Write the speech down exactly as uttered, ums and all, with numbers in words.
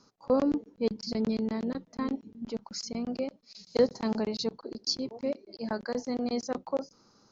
com yagiranye na Nathan Byukusenge yadutangarije ko ikipe ihagaze neza ko